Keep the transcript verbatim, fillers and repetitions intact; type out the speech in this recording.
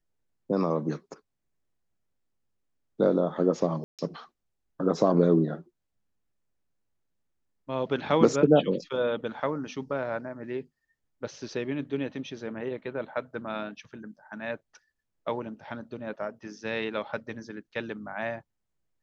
يا نهار ابيض. لا لا، حاجه صعبه بصراحه، حاجه صعبه قوي يعني. ما هو بنحاول بس بقى لا نشوف بنحاول نشوف بقى هنعمل ايه، بس سايبين الدنيا تمشي زي ما هي كده لحد ما نشوف الامتحانات. اول امتحان الدنيا هتعدي ازاي، لو حد نزل يتكلم معاه